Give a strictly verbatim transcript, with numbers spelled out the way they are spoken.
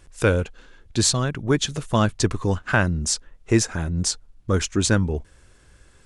Third, decide which of the five typical hands his hands most resemble.